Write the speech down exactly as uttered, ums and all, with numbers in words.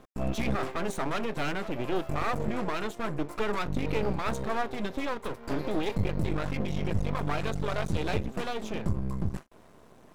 જી હા, અને સામાન્ય ધારણાથી વિરુદ્ધ આ ફ્લૂ માણસમાં ડુક્કરમાંથી કે એનું માંસ ખાવાથી નથી આવતો, પરંતુ એક વ્યક્તિમાંથી બીજી વ્યક્તિમાં વાયરસ દ્વારા સહેલાઈથી ફેલાય છે.